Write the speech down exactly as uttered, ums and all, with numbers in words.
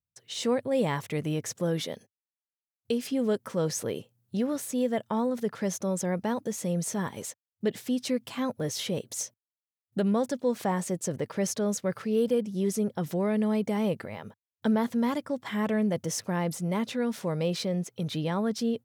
shortly after the explosion. If you look closely, you will see that all of the crystals are about the same size, but feature countless shapes. The multiple facets of the crystals were created using a Voronoi diagram, a mathematical pattern that describes natural formations in geology